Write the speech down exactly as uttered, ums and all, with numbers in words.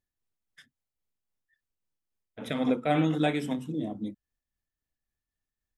अच्छा, मतलब कर्नल जिला के सॉन्ग सुने आपने?